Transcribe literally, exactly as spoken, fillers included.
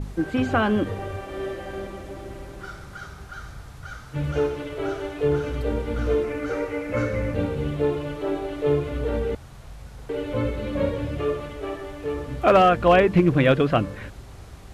之身。Hello， 各位聽眾朋友早晨。